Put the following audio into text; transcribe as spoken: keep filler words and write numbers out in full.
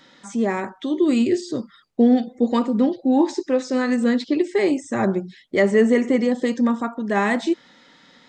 balancear tudo isso com, por conta de um curso profissionalizante que ele fez, sabe? E às vezes ele teria feito uma faculdade